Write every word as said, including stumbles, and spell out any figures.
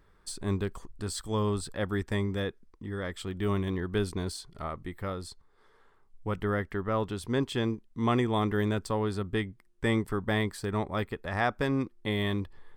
and to disclose everything that you're actually doing in your business, uh, because what Director Bell just mentioned, money laundering, that's always a big thing for banks. They don't like it to happen, and